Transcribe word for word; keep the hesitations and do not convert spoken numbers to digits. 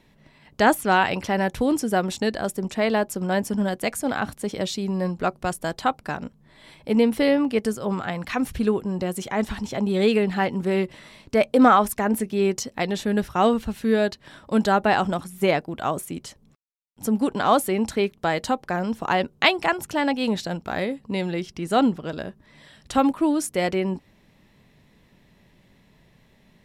Das war ein kleiner Tonzusammenschnitt aus dem Trailer zum neunzehnhundertsechsundachtzig erschienenen Blockbuster Top Gun. In dem Film geht es um einen Kampfpiloten, der sich einfach nicht an die Regeln halten will, der immer aufs Ganze geht, eine schöne Frau verführt und dabei auch noch sehr gut aussieht. Zum guten Aussehen trägt bei Top Gun vor allem ein ganz kleiner Gegenstand bei, nämlich die Sonnenbrille. Tom Cruise, der den